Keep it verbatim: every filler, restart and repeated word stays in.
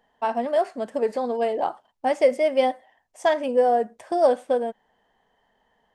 吧，反正没有什么特别重的味道，而且这边算是一个特色的